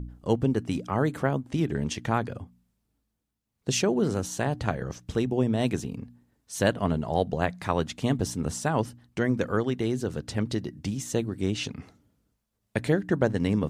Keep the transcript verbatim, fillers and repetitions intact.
opened at the Ari Crowd Theater in Chicago. The show was a satire of Playboy magazine, set on an all-black college campus in the South during the early days of attempted desegregation. A character by the name of